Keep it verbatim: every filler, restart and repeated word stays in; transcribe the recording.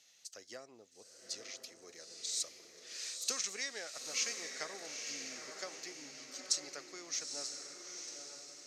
постоянно вот держит его рядом с собой. В то же время отношение к коровам и быкам в Древнем Египте не такое уж однозначное.